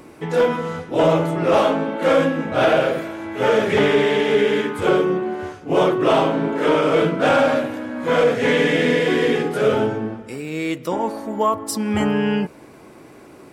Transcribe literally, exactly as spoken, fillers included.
Wordt Blankenberg geheten, wordt Blankenberg geheten. Eet toch wat min.